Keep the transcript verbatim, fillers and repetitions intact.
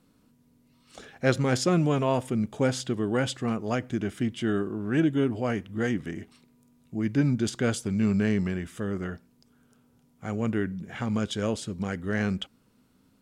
As my son went off in quest of a restaurant likely to feature really good white gravy, we didn't discuss the new name any further. I wondered how much else of my grand